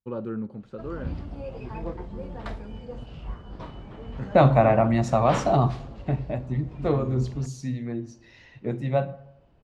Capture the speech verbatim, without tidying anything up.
Simulador no computador? Então, cara, era a minha salvação. De todos possíveis. Eu tive a